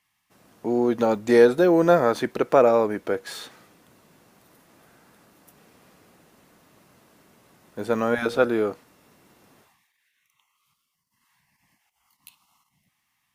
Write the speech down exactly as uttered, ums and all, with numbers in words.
Uy, no, diez de una, así preparado mi pex. Esa no había salido.